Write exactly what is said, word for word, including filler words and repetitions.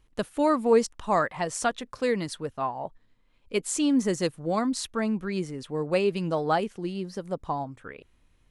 The four-voiced part has such a clearness withal. It seems as if warm spring breezes were waving the lithe leaves of the palm tree.